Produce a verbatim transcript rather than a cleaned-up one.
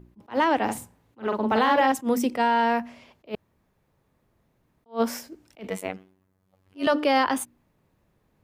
palabras. Bueno, con palabras, música, eh, voz, etcétera. Y lo que hace